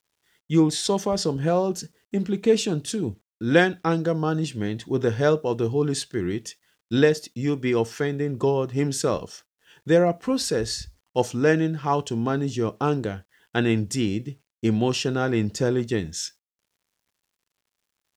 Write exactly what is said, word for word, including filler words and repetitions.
You'll suffer some health implication too. Learn anger management with the help of the Holy Spirit, lest you be offending God Himself. There are processes of learning how to manage your anger and indeed emotional intelligence.